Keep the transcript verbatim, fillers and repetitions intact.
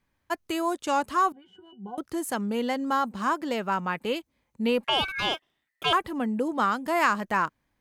બાદ તેઓ ચોથા વિશ્વ બૌદ્ધ સંમેલનમાં ભાગ લેવા માટે નેપાળના કાઠમંડુમાં ગયા હતા.